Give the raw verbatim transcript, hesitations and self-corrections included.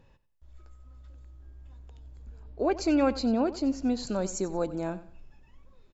очень очень очень смешной сегодня